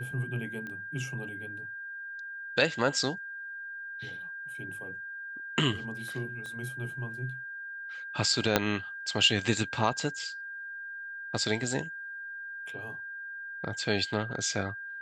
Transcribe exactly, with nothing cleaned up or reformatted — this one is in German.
Der Film wird eine Legende. Ist schon eine Legende. Echt, meinst du? Ja, ja, auf jeden Fall. Also wenn man sich so Resümees von dem Film ansieht. Hast du denn zum Beispiel The Departed? Hast du den gesehen? Klar. Natürlich, ne? Ist ja